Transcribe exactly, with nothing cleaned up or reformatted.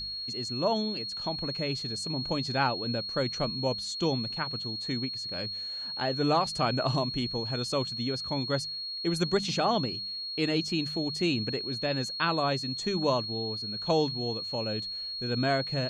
is long, it's complicated, as someone pointed out when the pro-Trump mob stormed the Capitol two weeks ago. Uh, the last time that armed people had assaulted the U S Congress, it was the British Army in eighteen fourteen, but it was then as allies in two world wars and the Cold War that followed that America